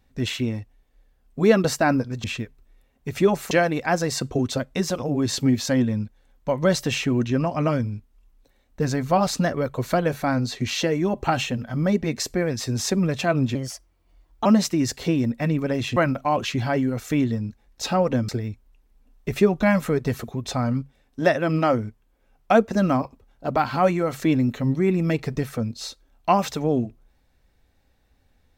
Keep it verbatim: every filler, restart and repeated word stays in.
this year. We understand that the leadership, if your journey as a supporter isn't always smooth sailing, but rest assured you're not alone. There's a vast network of fellow fans who share your passion and may be experiencing similar challenges. Honesty is key in any relationship. If a friend asks you how you are feeling, tell them. If you're going through a difficult time, let them know. Opening up about how you are feeling can really make a difference. After all,